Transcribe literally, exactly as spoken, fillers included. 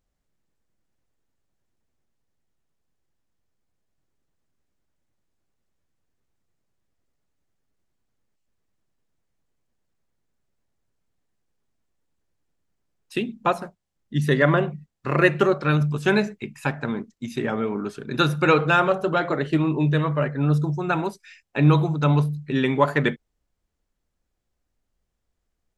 Sí, pasa. Y se llaman retrotransposiciones, exactamente, y se llama evolución. Entonces, pero nada más te voy a corregir un, un tema para que no nos confundamos. Eh, No confundamos el lenguaje de